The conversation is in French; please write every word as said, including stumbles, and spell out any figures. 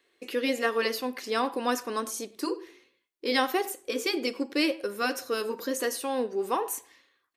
sécurise la relation client, comment est-ce qu'on anticipe tout. Et bien en fait, essayez de découper votre, vos prestations ou vos ventes